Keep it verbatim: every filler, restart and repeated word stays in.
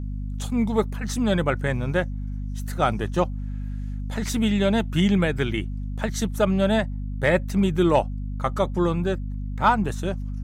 천구백팔십 년에 발표했는데 히트가 안 됐죠. 팔십일 년에 빌 메들리, 팔십삼 년에 배트 미들러 각각 불렀는데 다 안 됐어요.